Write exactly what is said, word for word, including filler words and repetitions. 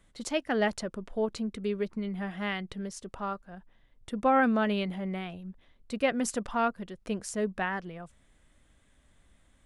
to take a letter purporting to be written in her hand to Mister Parker, to borrow money in her name, to get Mister Parker to think so badly of her.